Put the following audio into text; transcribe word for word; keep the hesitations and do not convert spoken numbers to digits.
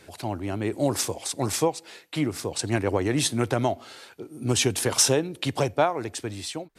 Pourtant, lui, hein, mais on le force, on le force. Qui le force ? Eh bien, les royalistes, notamment euh, M. de Fersen, qui prépare l'expédition.